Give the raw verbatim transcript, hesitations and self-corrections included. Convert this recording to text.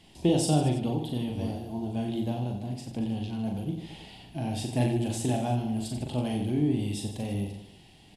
P S A avec d'autres. Il y avait, on avait un leader là-dedans qui s'appelle Jean Labrie. Euh, c'était à l'Université Laval en dix-neuf cent quatre-vingt-deux et c'était